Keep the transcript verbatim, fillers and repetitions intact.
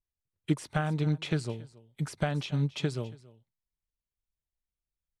expanding chisel, expansion chisel.